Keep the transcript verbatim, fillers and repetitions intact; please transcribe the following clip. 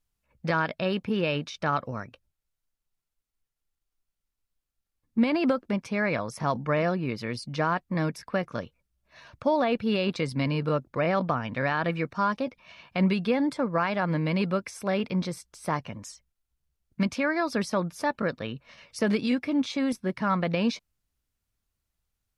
dot a p h dot org. Many book materials help Braille users jot notes quickly. Pull A P H's Minibook Braille binder out of your pocket and begin to write on the Minibook slate in just seconds. Materials are sold separately so that you can choose the combination